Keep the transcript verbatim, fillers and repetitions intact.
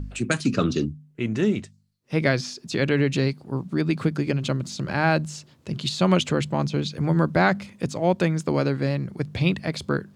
Betty comes in. Indeed. Hey guys, it's your editor, Jake. We're really quickly going to jump into some ads. Thank you so much to our sponsors. And when we're back, it's all things The Weather Vane with paint expert